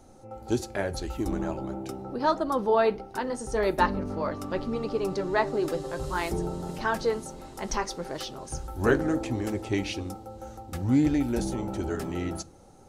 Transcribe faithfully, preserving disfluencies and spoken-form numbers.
This adds a human element. We help them avoid unnecessary back and forth by communicating directly with our clients' accountants and tax professionals. Regular communication, really listening to their needs.